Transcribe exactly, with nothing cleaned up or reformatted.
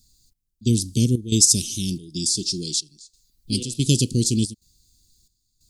there's better ways to handle these situations. Like, yeah. just because a person isn't